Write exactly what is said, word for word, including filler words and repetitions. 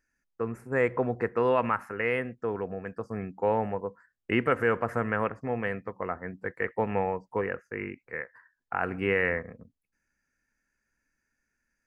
Entonces, como que todo va más lento, los momentos son incómodos y prefiero pasar mejores momentos con la gente que conozco y así que alguien